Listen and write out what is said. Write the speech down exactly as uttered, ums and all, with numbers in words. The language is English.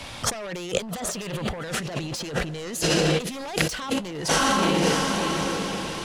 Clarity, investigative reporter for W T O P News. If you like top news...